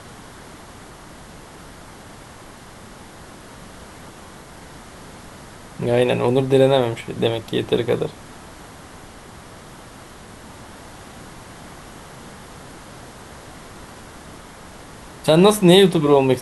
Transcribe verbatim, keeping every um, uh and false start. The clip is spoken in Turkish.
Aynen, Onur dilenememiş demek ki yeteri kadar. Sen nasıl, niye YouTuber olmak